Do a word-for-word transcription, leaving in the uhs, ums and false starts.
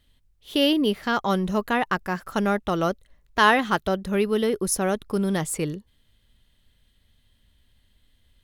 সেই নিশা অন্ধকাৰ আকাশখনৰ তলত তাৰ হাতত ধৰিবলৈ ওচৰত কোনো নাছিল